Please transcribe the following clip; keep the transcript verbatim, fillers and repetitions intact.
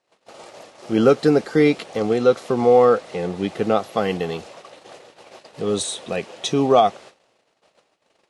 We looked in the creek and we looked for more and we could not find any. It was like two rock